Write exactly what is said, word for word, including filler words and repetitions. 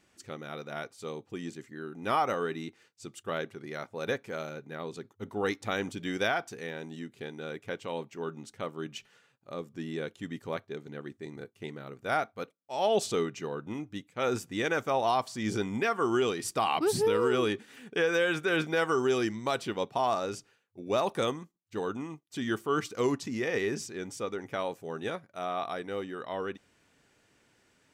come out of that. So please, if you're not already subscribed to The Athletic, uh, now is a, a great time to do that, and you can uh, catch all of Jordan's coverage of the uh, Q B Collective and everything that came out of that. But also, Jordan, because the N F L offseason never really stops. There really, there's there's never really much of a pause. Welcome, Jordan, to your first O T As in Southern California. Uh, I know you're already